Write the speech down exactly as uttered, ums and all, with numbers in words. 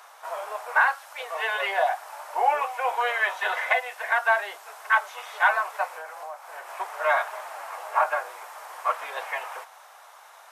ნასპინძელია გულსუღვივის ხელის ღადარი კაცი შალამსა ფერმოა სუფრა ღადარი მოდი რა ჩვენ